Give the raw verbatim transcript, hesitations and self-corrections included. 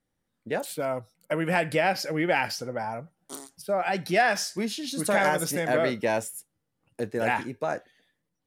Yep. So, and we've had guests and we've asked it about them. So I guess we should just start asking every guest if they like yeah. to eat butt.